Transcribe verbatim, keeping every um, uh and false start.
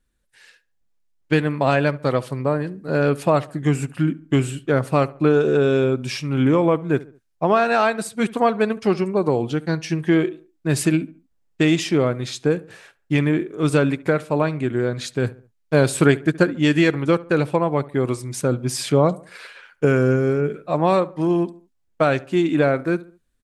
Benim ailem tarafından e, farklı gözüklü göz yani farklı e, düşünülüyor olabilir. Ama yani aynısı büyük ihtimal benim çocuğumda da olacak. Yani çünkü nesil değişiyor hani işte yeni özellikler falan geliyor yani işte e, sürekli te- yedi yirmi dört telefona bakıyoruz misal biz şu an. E, ama bu belki ileride